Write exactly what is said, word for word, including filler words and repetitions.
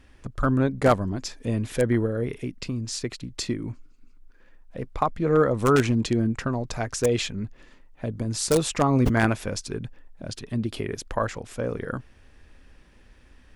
the permanent government in February eighteen sixty-two. A popular aversion to internal taxation had been so strongly manifested as to indicate its partial failure.